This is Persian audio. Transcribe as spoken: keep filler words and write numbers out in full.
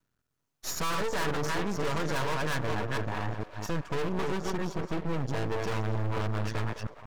ساده در بسیاری جاها جواب ندارد، اصلا طوری بزرگ شده که فکر نمی‌کرده جامعه ما ناشد.